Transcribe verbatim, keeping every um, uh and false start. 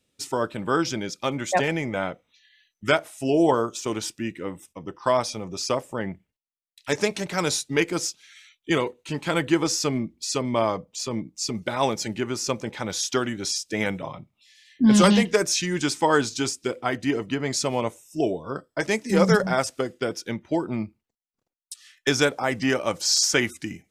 for our conversion is understanding yep. that that floor, so to speak, of, of the cross and of the suffering, I think can kind of make us, you know, can kind of give us some, some, uh, some, some balance and give us something kind of sturdy to stand on. And mm-hmm. so I think that's huge as far as just the idea of giving someone a floor. I think the mm-hmm. other aspect that's important is that idea of safety.